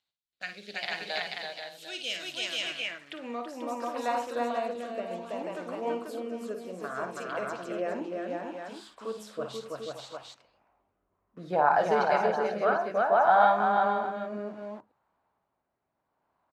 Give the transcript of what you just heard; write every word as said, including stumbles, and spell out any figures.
Danke für die Einladung. Voll gern, voll gern. Du magst du noch vielleicht deinen Hintergrund zu dieser Thematik erklären, dich kurz vorstellen. Ja, also ich stelle mir das vor, ähm,